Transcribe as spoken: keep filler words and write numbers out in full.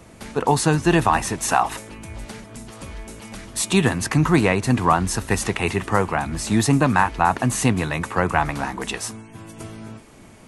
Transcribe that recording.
but also the device itself. Students can create and run sophisticated programs using the MATLAB and Simulink programming languages.